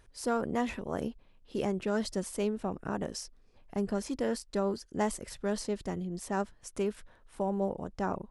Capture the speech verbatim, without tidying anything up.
so naturally he enjoys the same from others, and considers those less expressive than himself stiff, formal, or dull.